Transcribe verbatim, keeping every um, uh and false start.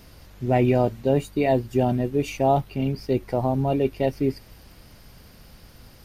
و یادداشتی از جانب شاه که این سکهها مال کسی است